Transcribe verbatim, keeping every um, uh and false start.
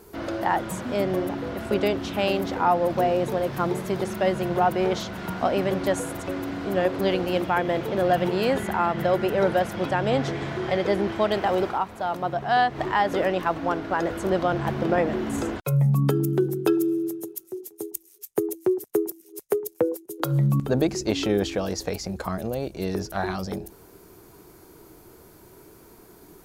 That in, if we don't change our ways when it comes to disposing rubbish or even just you know, polluting the environment in eleven years, um, there will be irreversible damage, and it is important that we look after Mother Earth, as we only have one planet to live on at the moment. The biggest issue Australia is facing currently is our housing.